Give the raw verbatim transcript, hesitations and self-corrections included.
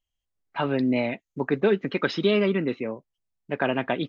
多分ね、僕ドイツ結構知り合いがいるんですよ。だからなんか一